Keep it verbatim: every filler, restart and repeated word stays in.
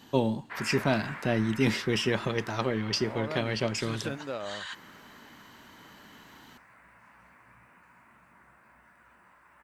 哦，不吃饭，但一定说是会打会儿游戏或者看会儿小说的。真的。